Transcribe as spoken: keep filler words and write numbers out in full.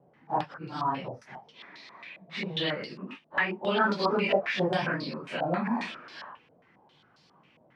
tak mala aj ostať. Čiže aj ona potom je tak prezahrňujúca. No?